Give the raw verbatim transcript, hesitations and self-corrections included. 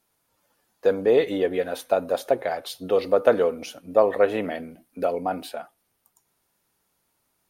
També hi havien estat destacats dos batallons del regiment d'Almansa.